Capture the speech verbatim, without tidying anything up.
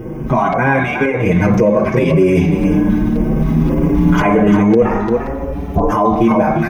ก่อนหน้านี้ก็ยังเห็นทำตัวปกติดีใครจะไปรู้ล่ะเพราะเขาคิดแบบไหน